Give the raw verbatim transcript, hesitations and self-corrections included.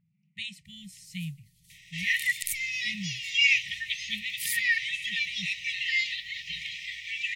Baseball savior.